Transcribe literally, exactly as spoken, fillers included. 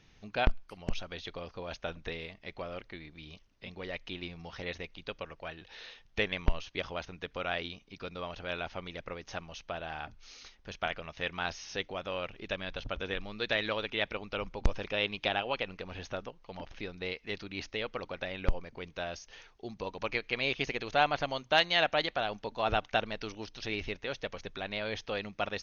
Nunca, como sabéis, yo conozco bastante Ecuador, que viví en Guayaquil y Mujeres de Quito, por lo cual tenemos, viajo bastante por ahí y cuando vamos a ver a la familia aprovechamos para, pues para conocer más Ecuador y también otras partes del mundo. Y también luego te quería preguntar un poco acerca de Nicaragua, que nunca hemos estado como opción de, de turisteo, por lo cual también luego me cuentas un poco. Porque que me dijiste que te gustaba más la montaña, la playa, para un poco adaptarme a tus gustos y decirte, hostia, pues te planeo esto en un par de